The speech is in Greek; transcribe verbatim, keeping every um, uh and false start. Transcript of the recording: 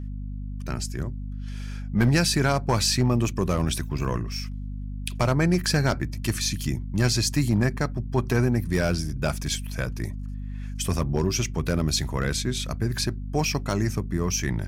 ήταν αστείο, με μια σειρά από ασήμαντους πρωταγωνιστικούς ρόλους. Παραμένει εξαγάπητη και φυσική, μια ζεστή γυναίκα που ποτέ δεν εκβιάζει την ταύτιση του θεατή. Στο «Θα μπορούσες ποτέ να με συγχωρέσεις» απέδειξε πόσο καλή ηθοποιός είναι.